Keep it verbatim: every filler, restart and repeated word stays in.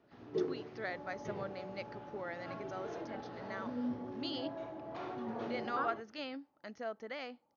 tweet thread by someone named Nick Kapoor, and then it gets all this attention. And now, me, who didn't know about this game until today,